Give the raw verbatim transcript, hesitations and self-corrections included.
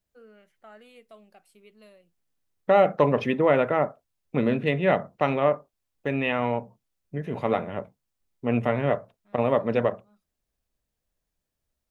คือสตอรี่ตรงกับชีวิตเลยก็ตรงกับชีวิตด้วยแล้วก็เหมือนเป็นเพลงที่แบบฟังแล้วเป็นแนวนึกถึงความหลังนะครับมันฟังให้แบบฟังแล้วแบบมันจะแบบ